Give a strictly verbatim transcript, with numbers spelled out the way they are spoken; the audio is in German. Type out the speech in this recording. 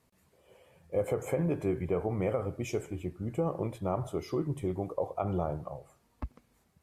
Er verpfändete wiederum mehrere bischöfliche Güter und nahm zur Schuldentilgung auch Anleihen auf.